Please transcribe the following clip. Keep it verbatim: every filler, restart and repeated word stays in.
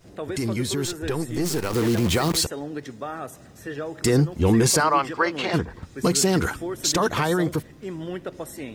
LinkedIn users don't visit other leading job sites. LinkedIn, you'll miss out on great candidates like Sandra. Start hiring for